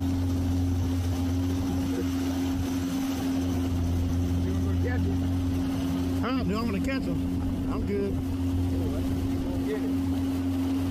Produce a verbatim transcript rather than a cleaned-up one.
Huh? No, I'm gonna catch him. I'm good.